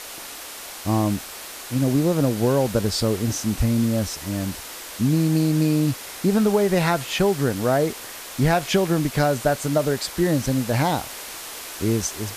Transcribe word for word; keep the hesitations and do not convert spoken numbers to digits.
Um, you know, we live in a world that is so instantaneous and me, me, me. Even the way they have children, right? You have children because that's another experience they need to have. Is is